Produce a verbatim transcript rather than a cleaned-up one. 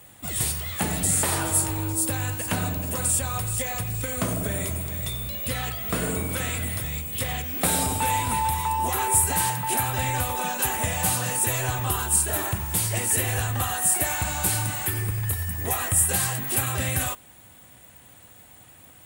Stand up, brush off, get moving, get moving, get moving. What's that coming over the hill? Is it a monster? Is it a monster? What's that coming over?